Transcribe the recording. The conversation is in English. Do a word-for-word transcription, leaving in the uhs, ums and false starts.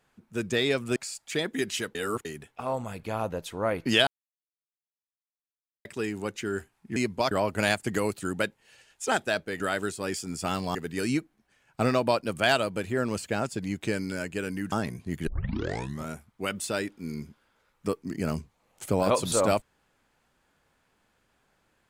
the day of the championship air raid. Oh my God, that's right. Yeah. Exactly what you're, you're all going to have to go through, but it's not that big. Driver's license online of a deal. You, I don't know about Nevada, but here in Wisconsin, you can uh, get a new line. You can um, uh, website and the, you know, fill out some so. stuff.